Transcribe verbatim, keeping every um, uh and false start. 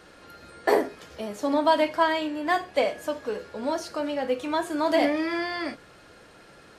えー、その場で会員になって即お申し込みができますので、